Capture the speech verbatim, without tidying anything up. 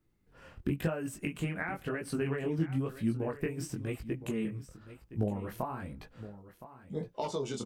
because it came after it, so they were able to do a few more things to make the game more refined. Also, it was just